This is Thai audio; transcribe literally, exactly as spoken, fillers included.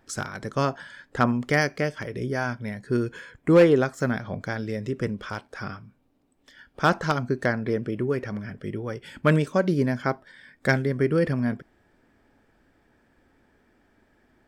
ศึกษาแต่ก็ทำแก้แก้ไขได้ยากเนี่ยคือด้วยลักษณะของการเรียนที่เป็นพาร์ทไทม์พาร์ทไทม์คือการเรียนไปด้วยทำงานไปด้วยมันมีข้อดีนะครับการเรียนไปด้วยทำงาน